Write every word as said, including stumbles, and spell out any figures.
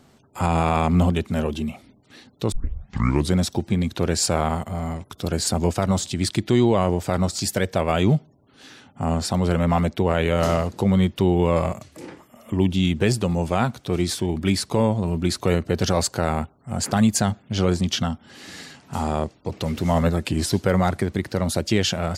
a mnohodetné rodiny. To sú prirodzené skupiny, ktoré sa, ktoré sa vo farnosti vyskytujú a vo farnosti stretávajú. A samozrejme máme tu aj komunitu ľudí bez domova, ktorí sú blízko, lebo blízko je Petržalská stanica železničná. A potom tu máme taký supermarket, pri ktorom sa tiež